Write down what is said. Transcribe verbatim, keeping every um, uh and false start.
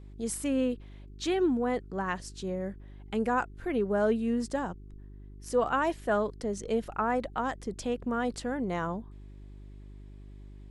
You see, Jim went last year and got pretty well used up, so I felt as if I'd ought to take my turn now.